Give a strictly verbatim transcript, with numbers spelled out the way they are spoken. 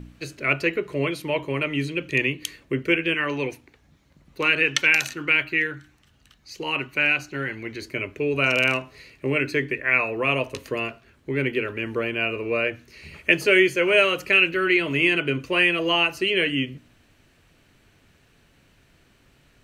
Just I take a coin, a small coin. I'm using a penny. We put it in our little flathead fastener back here, slotted fastener, and we're just going to pull that out. And we're going to take the owl right off the front. We're going to get our membrane out of the way. And so you say, well, it's kind of dirty on the end. I've been playing a lot. So, you know, you